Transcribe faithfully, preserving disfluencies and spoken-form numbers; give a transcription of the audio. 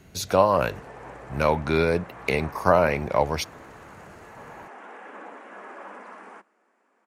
is gone. No good in crying over